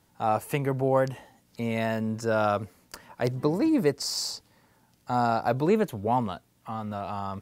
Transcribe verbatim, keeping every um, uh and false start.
uh, fingerboard, and uh, I believe it's uh, I believe it's walnut on the um,